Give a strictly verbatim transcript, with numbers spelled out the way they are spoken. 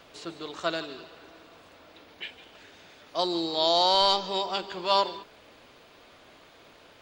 سد الخلل. الله أكبر.